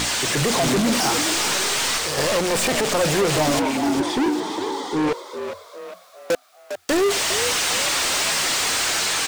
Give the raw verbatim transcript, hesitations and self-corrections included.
Et c'est donc en deux mille un. Elle ne fait que traduire dans le dessus.